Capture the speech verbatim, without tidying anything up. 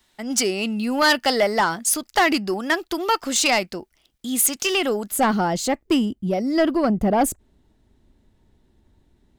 ಸಂಜೆ ನ್ಯೂಯಾರ್ಕಲ್ಲೆಲ್ಲ ಸುತ್ತಾಡಿದ್ದು ನಂಗ್ ತುಂಬಾ ಖುಷಿ ಆಯ್ತು. ಈ ಸಿಟಿಲಿರೋ ಉತ್ಸಾಹ, ಶಕ್ತಿ ಎಲ್ಲರ್ಗೂ ಒಂಥರ